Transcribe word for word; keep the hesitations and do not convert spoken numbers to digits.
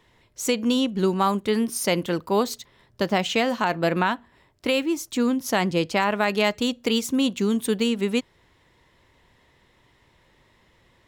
Sydney, blue mountains, central cost તથા shell હાર્બરમાં ત્રેવીસ જૂન સાંજે ચાર વાગ્યાથી ત્રીસમી જૂન સુધી વિવિધ